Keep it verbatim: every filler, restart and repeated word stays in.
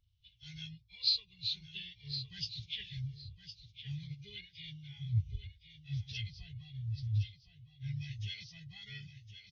And I'm also going to saute a breast of chicken. I'm going to do it in um, uh, clarified butter. And my clarified butter